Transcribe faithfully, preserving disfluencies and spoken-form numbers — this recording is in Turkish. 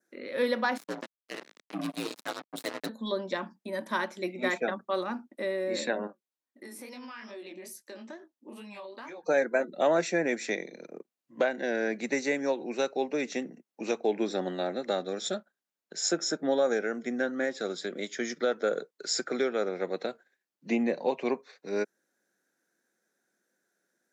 Ee, öyle başladım. Bu sene kullanacağım yine tatile giderken İnşallah. falan. Ee, İnşallah. Senin var mı öyle bir sıkıntı uzun yolda? Yok hayır ben ama şöyle bir şey. Ben e, gideceğim yol uzak olduğu için uzak olduğu zamanlarda daha doğrusu sık sık mola veririm, dinlenmeye çalışırım. E, çocuklar da sıkılıyorlar arabada. Dinle oturup e,